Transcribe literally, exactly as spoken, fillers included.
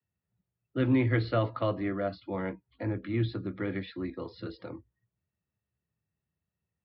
Livni herself called the arrest warrant an abuse of the British legal system.